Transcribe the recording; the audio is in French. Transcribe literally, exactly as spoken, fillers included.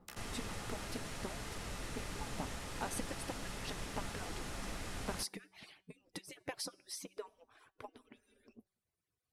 tu m'apportes tant et moi pas. À cet instant-là, j'avais pas peur de moi. Parce que une deuxième personne aussi, dans, pendant le,